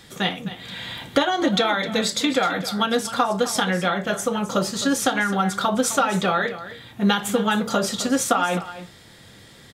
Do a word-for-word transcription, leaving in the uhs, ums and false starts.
thing. Then on the dart, there's two darts. One is called the center dart. That's the one closest to the center, and one's called the side dart, and that's the one closer to the side.